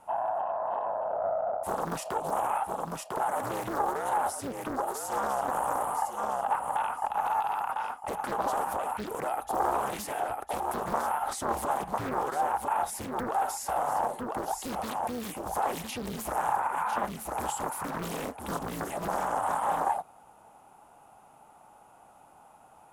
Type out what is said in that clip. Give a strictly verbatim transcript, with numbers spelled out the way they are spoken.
Vamos tomar, vamos para melhorar a situação. É que só vai piorar a coisa. É tomar, só vai piorar a situação. Porque beber vai te livrar, te livrar do sofrimento, do meu irmão.